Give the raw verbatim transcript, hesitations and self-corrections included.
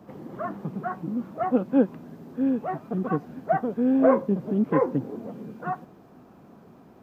It's interesting.